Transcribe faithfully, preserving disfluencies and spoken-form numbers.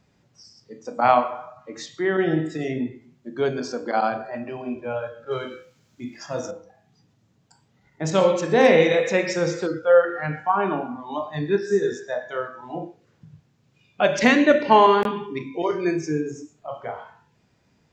It's, it's about experiencing the goodness of God and doing good because of that. And so today, that takes us to the third and final rule, and this is that third rule. Attend upon the ordinances of God.